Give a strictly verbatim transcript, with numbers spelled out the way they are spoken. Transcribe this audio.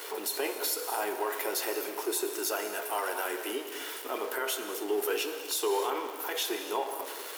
I'm Spinks. I work as Head of Inclusive Design at R N I B. I'm a person with low vision, so I'm actually not